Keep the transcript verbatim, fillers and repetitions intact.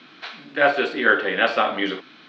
That's just irritating. That's not musical.